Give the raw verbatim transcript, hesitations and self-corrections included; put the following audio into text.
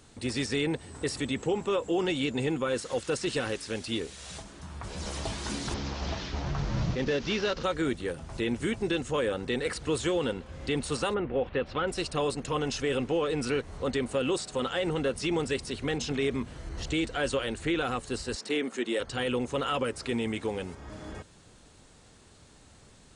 Die Sie sehen, ist für die Pumpe ohne jeden Hinweis auf das Sicherheitsventil. Hinter dieser Tragödie, den wütenden Feuern, den Explosionen, dem Zusammenbruch der zwanzigtausend Tonnen schweren Bohrinsel und dem Verlust von hundertsiebenundsechzig Menschenleben steht also ein fehlerhaftes System für die Erteilung von Arbeitsgenehmigungen.